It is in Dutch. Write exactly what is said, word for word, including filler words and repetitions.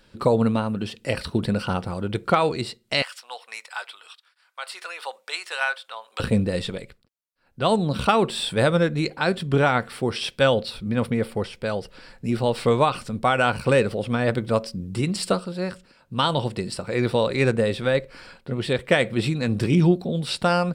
de komende maanden dus echt goed in de gaten houden. De kou is echt nog niet uit de lucht. Maar het ziet er in ieder geval beter uit dan begin deze week. Dan goud. We hebben die uitbraak voorspeld, min of meer voorspeld. In ieder geval verwacht, een paar dagen geleden. Volgens mij heb ik dat dinsdag gezegd. Maandag of dinsdag, in ieder geval eerder deze week. Toen heb ik gezegd, kijk, we zien een driehoek ontstaan